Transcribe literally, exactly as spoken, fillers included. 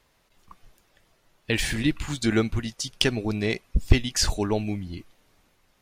Elle fut l'épouse de l'homme politique camerounais Félix Roland Moumié.